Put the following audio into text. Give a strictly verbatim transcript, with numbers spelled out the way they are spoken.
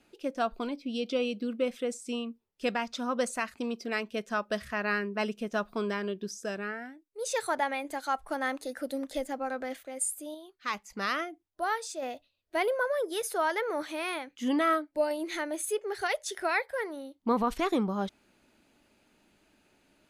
کتابخونه تو یه جای دور بفرستیم که بچه‌ها به سختی میتونن کتاب بخرن ولی کتاب خوندن رو دوست دارن؟ میشه خودم انتخاب کنم که کدوم کتابا رو بفرستیم؟ حتما. باشه. ولی مامان یه سوال مهم. جونم؟ با این همه سیب میخوای چی کار کنی؟ موافقیم باهاش.